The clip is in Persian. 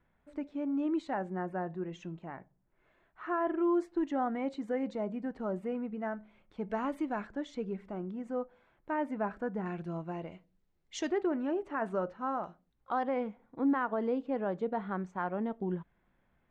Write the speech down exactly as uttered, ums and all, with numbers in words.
گفته که نمیشه از نظر دورشون کرد. هر روز تو جامعه چیزای جدید و تازه‌ای میبینم که بعضی وقتا شگفت‌انگیز و بعضی وقتا دردآوره. شده دنیای تضادها. آره، اون مقاله‌ای که راجع به همسران غول‌ها